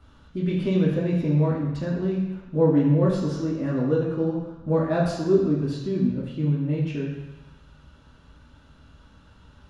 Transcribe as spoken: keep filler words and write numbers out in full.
He became, if anything, more intently, more remorselessly analytical, more absolutely the student of human nature.